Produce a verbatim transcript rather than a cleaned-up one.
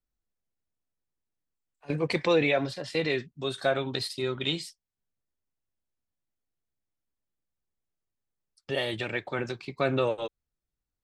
Algo que podríamos hacer es buscar un vestido gris. Eh, yo recuerdo que cuando